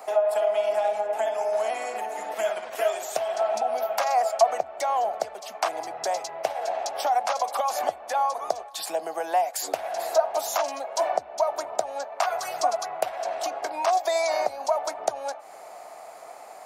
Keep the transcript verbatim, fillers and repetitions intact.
Tell me how you plan to win if you plan to play this shit. Moving fast, already gone, yeah, but you bringing me back. Try to double cross me, dog, just let me relax. Stop assuming what we doing. Keep it moving, what we doing.